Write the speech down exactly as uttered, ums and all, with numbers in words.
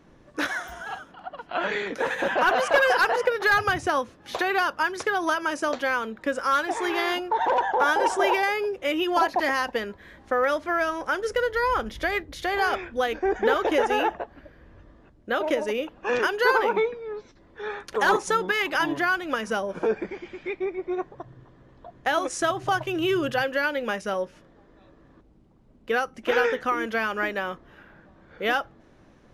I'm just gonna I'm just gonna drown myself. Straight up. I'm just gonna let myself drown. Cause honestly, gang, honestly, gang, and he watched it happen. For real, for real. I'm just gonna drown. Straight straight up. Like, no kizzy. No kizzy. I'm drowning. L's so big, I'm drowning myself. L's so fucking huge, I'm drowning myself. Get out get out the car and drown right now. Yep.